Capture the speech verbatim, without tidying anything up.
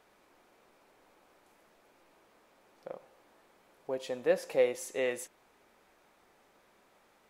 So, which in this case is